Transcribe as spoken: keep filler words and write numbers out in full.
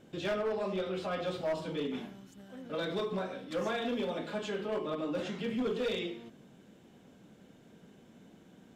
The general on the other side just lost a baby. They're like, look, my, you're my enemy, I want to cut your throat, but I'm going to let you give you a day